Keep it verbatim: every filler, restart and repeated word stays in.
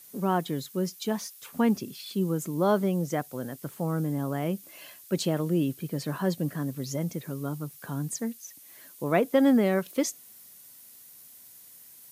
Rogers was just twenty. She was loving Zeppelin at the Forum in L A, but she had to leave because her husband kind of resented her love of concerts. Well, right then and there, fist